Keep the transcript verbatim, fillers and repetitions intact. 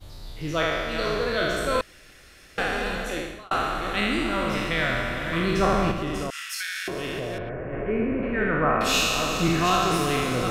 He's like, you know, we're gonna go, just go. And say, I knew I was a parent. When you drop me kids off, he didn't care in a rush. He consciously